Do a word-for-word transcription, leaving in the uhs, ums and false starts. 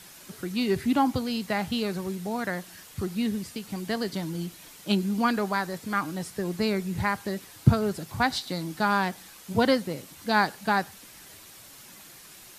for you. If you don't believe that he is a rewarder for you who seek him diligently, and you wonder why this mountain is still there, you have to pose a question. God, what is it? God, God,